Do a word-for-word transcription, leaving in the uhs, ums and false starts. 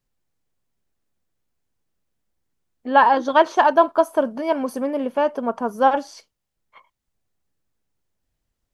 لا، اشغال شقه ده مكسر الدنيا الموسمين اللي فاتوا، ما تهزرش.